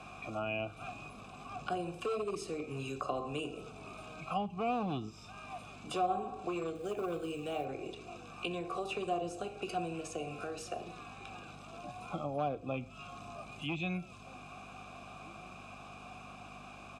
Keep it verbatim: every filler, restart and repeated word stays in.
Can I, uh... I am fairly certain you called me. I called Rose. John, we are literally married. In your culture, that is like becoming the same person. What, like fusion?